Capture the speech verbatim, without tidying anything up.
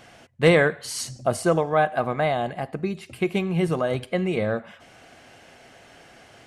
There, a silhouette of a man at the beach kicking his leg in the air